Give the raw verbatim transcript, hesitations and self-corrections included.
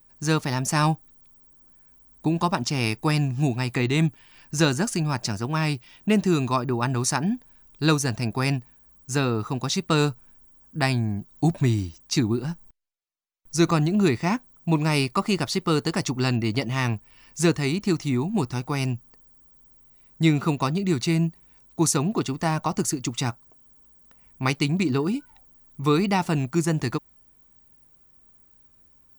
Giờ phải làm sao? Cũng có bạn trẻ quen ngủ ngày cày đêm, giờ giấc sinh hoạt chẳng giống ai nên thường gọi đồ ăn nấu sẵn. Lâu dần thành quen, giờ không có shipper, đành úp mì trừ bữa. Rồi còn những người khác, một ngày có khi gặp shipper tới cả chục lần để nhận hàng, giờ thấy thiếu thiếu một thói quen. Nhưng không có những điều trên, cuộc sống của chúng ta có thực sự trục trặc. Máy tính bị lỗi, với đa phần cư dân thời công